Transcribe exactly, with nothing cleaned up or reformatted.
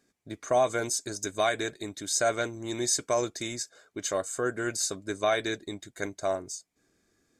The province is divided into seven municipalities which are further subdivided into cantons.